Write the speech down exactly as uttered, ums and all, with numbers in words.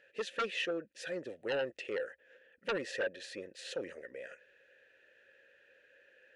His face showed signs of wear and tear. Very sad to see in so young a man.